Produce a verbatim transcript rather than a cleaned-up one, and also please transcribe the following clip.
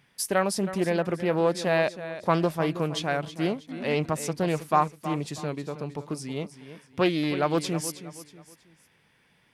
Strano sentire la propria voce quando fai i concerti, e in passato ne ho fatti, mi ci sono abituato un po' così. Poi la voce in s-